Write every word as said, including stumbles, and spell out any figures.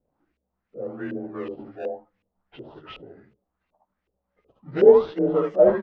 or legal reservoir to sixteen. This is a